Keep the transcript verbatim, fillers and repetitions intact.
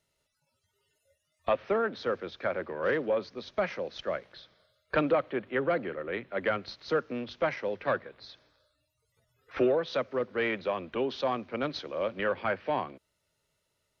A third surface category was the special strikes, conducted irregularly against certain special targets. Four separate raids on Do Son Peninsula near Haiphong